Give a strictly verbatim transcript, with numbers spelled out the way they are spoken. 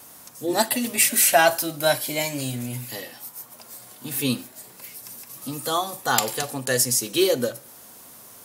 Não é aquele bicho chato daquele anime. É. Enfim. Então, tá. O que acontece em seguida